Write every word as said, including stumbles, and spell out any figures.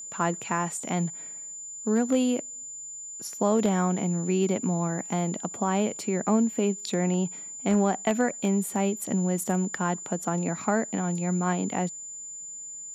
podcast and really slow down and read it more and apply it to your own faith journey and whatever insights and wisdom God puts on your heart and on your mind as